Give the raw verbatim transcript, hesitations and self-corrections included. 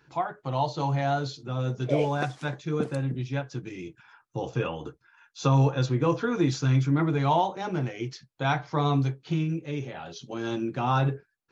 park, but also has the, the dual aspect to it that it is yet to be fulfilled. So as we go through these things, remember they all emanate back from the king Ahaz when God